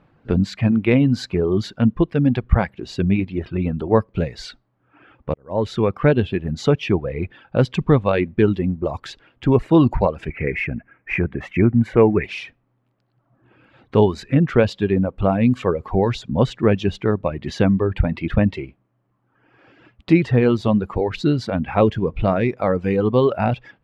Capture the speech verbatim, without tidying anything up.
Participants can gain skills and put them into practice immediately in the workplace, but are also accredited in such a way as to provide building blocks to a full qualification, should the student so wish. Those interested in applying for a course must register by December twenty twenty. Details on the courses and how to apply are available at